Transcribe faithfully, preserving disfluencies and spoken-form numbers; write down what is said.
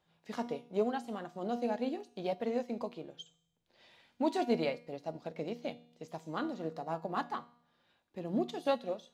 Fíjate, llevo una semana fumando cigarrillos y ya he perdido cinco kilos. Muchos diríais, pero esta mujer ¿qué dice? Se está fumando, si el tabaco mata. Pero muchos otros